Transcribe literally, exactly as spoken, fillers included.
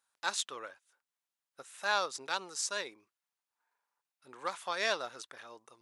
Astoreth, a thousand and the same, and Raphaella has beheld them.